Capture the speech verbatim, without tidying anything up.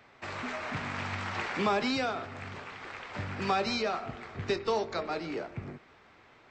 María, María, te toca, María.